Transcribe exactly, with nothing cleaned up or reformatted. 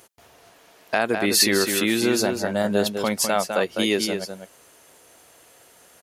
Adebisi refuses and Hernandez points out that he is an